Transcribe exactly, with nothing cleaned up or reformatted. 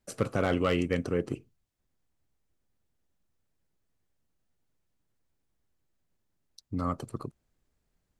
despertar algo ahí dentro de ti. No te preocupes.